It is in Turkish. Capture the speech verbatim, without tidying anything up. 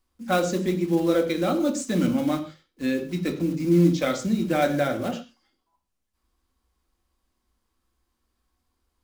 felsefe gibi olarak ele almak istemiyorum ama e, bir takım dinin içerisinde idealler var.